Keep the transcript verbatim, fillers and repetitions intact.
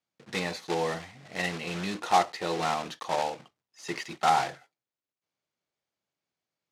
dance floor and a new cocktail lounge called sixty-five.